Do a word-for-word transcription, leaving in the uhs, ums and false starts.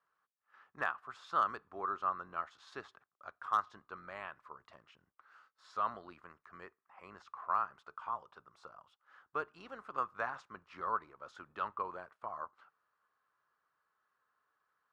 Now, for some, it borders on the narcissistic, a constant demand for attention. Some will even commit heinous crimes to call it to themselves. But even for the vast majority of us who don't go that far,